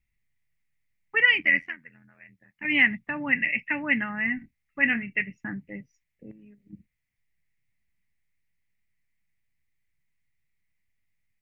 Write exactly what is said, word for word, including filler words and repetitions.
Bueno, interesante los noventa. Está bien, está bueno, está bueno, ¿eh? Fueron interesantes, te digo.